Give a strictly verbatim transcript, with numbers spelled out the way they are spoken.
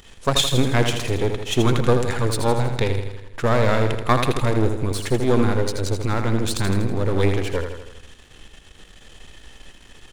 Flushed and agitated, she went about the house all that day, dry-eyed, occupied with most trivial matters as if not understanding what awaited her.